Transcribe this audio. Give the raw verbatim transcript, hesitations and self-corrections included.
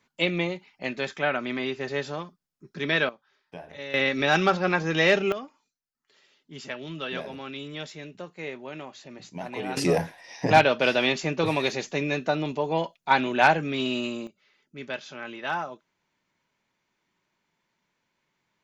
M, entonces claro, a mí me dices eso. Primero, Claro, eh, me dan más ganas de leerlo. Y segundo, yo claro. como niño siento que, bueno, se me está Más negando. curiosidad. Claro, pero también siento como que se está intentando un poco anular mi, mi personalidad. O